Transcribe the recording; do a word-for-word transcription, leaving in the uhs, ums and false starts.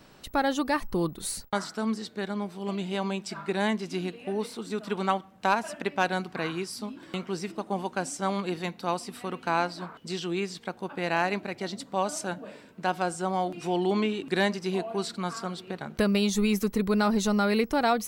para julgar todos. Nós estamos esperando um volume realmente grande de recursos e o tribunal está se preparando para isso, inclusive com a convocação eventual, se for o caso, de juízes para cooperarem, para que a gente possa dar vazão ao volume grande de recursos que nós estamos esperando. Também juiz do Tribunal Regional Eleitoral de